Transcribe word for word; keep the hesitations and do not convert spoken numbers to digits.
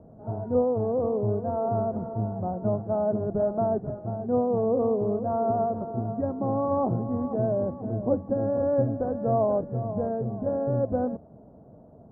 مجنونم من و قلب مجنونم یه ماه دیگه حسین بذار زنده بم